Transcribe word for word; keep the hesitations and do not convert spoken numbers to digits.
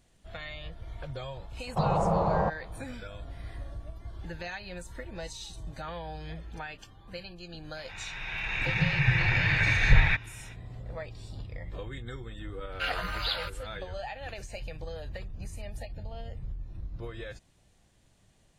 Thing. I don't. He's lost for words. I don't. The Valium is pretty much gone. Like, they didn't give me much. They gave me a shot right here. Oh, we knew when you, uh, when you got blood. I didn't know they was taking blood. They, you see him take the blood? Well, yes.